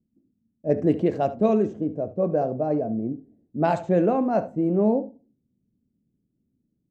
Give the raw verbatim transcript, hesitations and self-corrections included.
את לקיחתו לשחיטתו בארבעה ימים, מה שלא מצינו